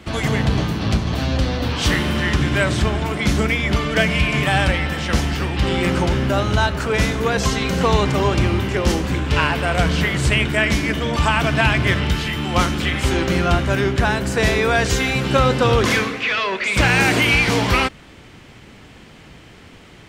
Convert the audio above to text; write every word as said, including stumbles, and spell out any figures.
信じてたその人に裏切られて少々見え込んだ楽園は信仰という狂気新しい世界へと羽ばたける自慢地澄み渡る覚醒は信仰という狂気